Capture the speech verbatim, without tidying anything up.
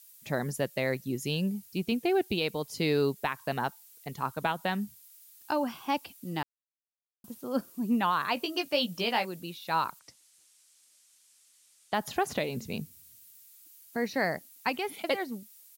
terms that they're using, do you think they would be able to back them up and talk about them? Oh, heck no. Absolutely not. I think if they did, I would be shocked. That's frustrating to me. For sure. I guess if it, there's